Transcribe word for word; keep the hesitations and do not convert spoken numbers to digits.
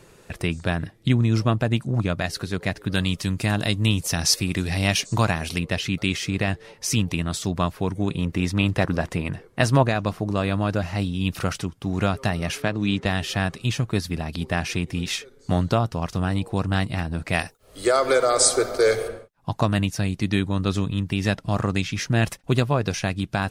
Júniusban pedig újabb eszközöket különítünk el egy négyszáz férőhelyes garázs létesítésére, szintén a szóban forgó intézmény területén. Ez magába foglalja majd a helyi infrastruktúra teljes felújítását és a közvilágításét is, mondta a tartományi kormány elnöke. A Kamenicai Tüdőgondozó Intézet arról is ismert, hogy a vajdasági